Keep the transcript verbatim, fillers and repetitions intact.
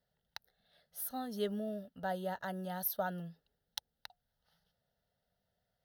Sonjemu baya anya suanu.